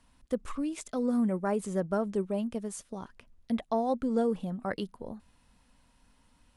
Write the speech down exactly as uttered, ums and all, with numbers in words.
The priest alone arises above the rank of his flock, and all below him are equal.